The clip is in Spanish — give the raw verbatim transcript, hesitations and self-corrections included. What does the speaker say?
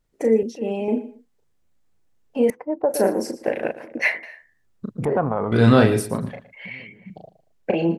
Te dije, y es que me pasó algo súper raro. ¿Qué tan raro? De no hay eso. Prim.